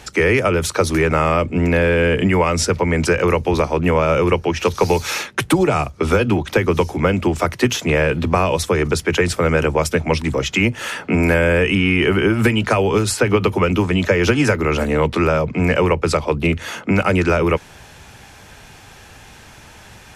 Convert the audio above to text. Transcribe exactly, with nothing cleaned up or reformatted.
ale wskazuje na e, niuanse pomiędzy Europą Zachodnią a Europą Środkową, która według tego dokumentu faktycznie dba o swoje bezpieczeństwo na miarę własnych możliwości e, i wynikało, z tego dokumentu wynika, jeżeli zagrożenie, no to dla Europy Zachodniej, a nie dla Europy